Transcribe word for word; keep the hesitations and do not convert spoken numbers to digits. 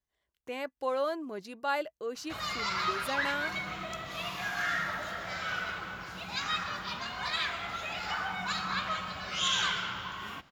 तें पळोवन म्हजी बायल अशी फुल्ली जाणा.